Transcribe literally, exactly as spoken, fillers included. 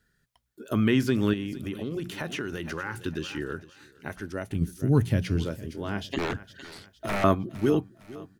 Amazingly, the only catcher they drafted this year, after drafting four catchers, I think, last year, um, Will